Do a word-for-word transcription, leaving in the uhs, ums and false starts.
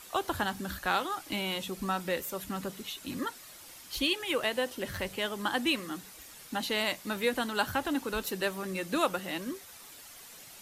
עוד תחנת מחקר שהוקמה בסוף שנות ה-תשעים, שהיא מיועדת לחקר מאדים, מה שמביא אותנו לאחת הנקודות שדבון ידוע בהן,